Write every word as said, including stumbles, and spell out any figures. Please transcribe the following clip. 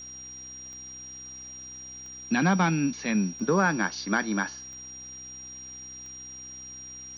ななばん線ドアが閉まります。